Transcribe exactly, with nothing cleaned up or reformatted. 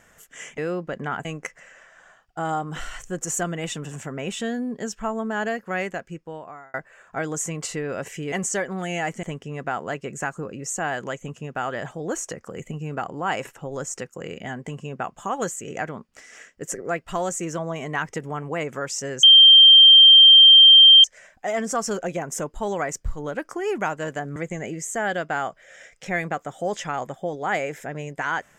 but not I think um, the dissemination of information is problematic, right? That people are are listening to a few. And certainly I think thinking about like exactly what you said, like thinking about it holistically, thinking about life holistically and thinking about policy. I don't, it's like policy is only enacted one way versus, and it's also, again, so polarized politically rather than everything that you said about caring about the whole child, the whole life. I mean, that